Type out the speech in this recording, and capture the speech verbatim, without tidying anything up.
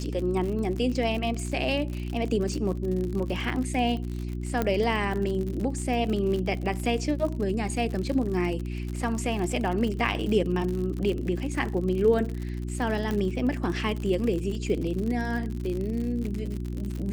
chị cần nhắn nhắn tin cho em, em sẽ em sẽ tìm cho chị một một cái hãng xe. Sau đấy là mình book xe, mình mình đặt đặt xe trước với nhà xe tầm trước một ngày. Xong xe nó sẽ đón mình tại địa điểm mà điểm điểm khách sạn của mình luôn. Sau đó là mình sẽ mất khoảng hai tiếng để di chuyển đến đến